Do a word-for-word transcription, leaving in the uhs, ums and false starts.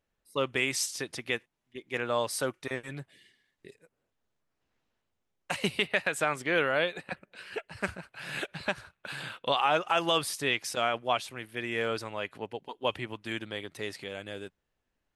slow bass to, to get, get get it all soaked in. Yeah, sounds good, right? Well, I I love steak, so I watched so many videos on like what what, what people do to make it taste good. I know that